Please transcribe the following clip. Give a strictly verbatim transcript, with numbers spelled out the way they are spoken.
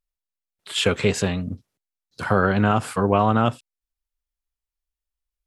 showcasing her enough or well enough.